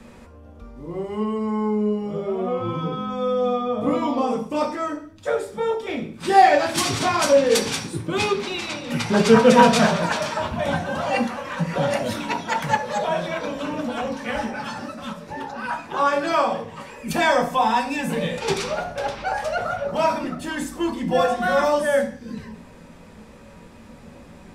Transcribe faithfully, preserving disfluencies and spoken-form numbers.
Ooh. Oh. Boo, motherfucker! Too spooky! Yeah, that's what time it is! Spooky! I know! Terrifying, isn't it? Welcome to Too Spooky, boys and girls!